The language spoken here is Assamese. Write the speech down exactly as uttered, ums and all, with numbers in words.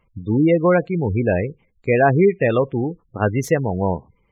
দুই এগৰাকী মহিলাই কেৰাহীৰ তেলতো ভাজিছে মঙহ।